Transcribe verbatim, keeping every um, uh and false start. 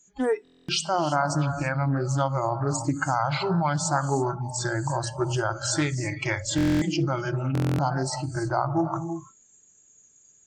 Šta o raznim temama iz ove oblasti kažu moje sagovornice, gospođa Ksenija Kecović, balerina, baletski pedagog,